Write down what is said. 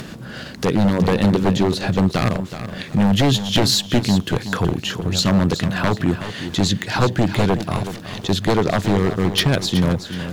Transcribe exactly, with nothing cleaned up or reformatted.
that, you know, that individuals haven't thought of. You know, just just speaking to a coach or someone that can help you, just help you get it off, just get it off your, your chest. You know,